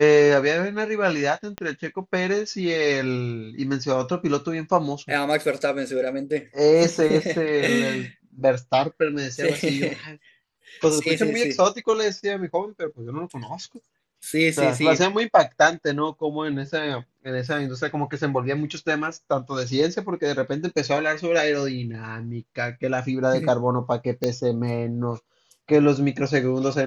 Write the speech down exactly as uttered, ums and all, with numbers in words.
Eh, había una rivalidad entre el Checo Pérez y el, y mencionó otro piloto bien famoso. Era Max Verstappen, seguramente. Ese, ese, el, el Verstappen, me decía así. Yo, Sí, "Ay, pues sí, escucha sí, muy sí. exótico", le decía a mi joven, pero pues yo no lo conozco. O Sí, sí, sea, lo hacía sí. muy impactante, ¿no? Como en esa, en esa industria como que se envolvía en muchos temas, tanto de ciencia, porque de repente empezó a hablar sobre aerodinámica, que la fibra de carbono para que pese menos, que los microsegundos